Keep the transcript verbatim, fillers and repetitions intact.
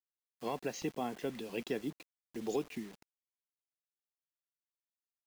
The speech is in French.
Remplacé par un club de Reykjavik, le Brottur.